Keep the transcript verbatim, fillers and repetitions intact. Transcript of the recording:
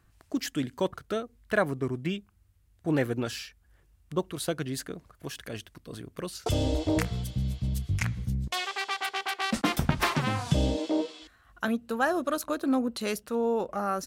кучето или котката трябва да роди поне веднъж. Доктор Сакаджийска, какво ще кажете по този въпрос? Ами това е въпрос, който много често а,